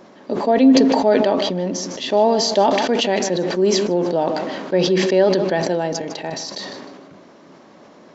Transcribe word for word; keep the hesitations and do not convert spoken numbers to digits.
According to court documents, Shaw was stopped for checks at a police roadblock where he failed a breathalyzer test.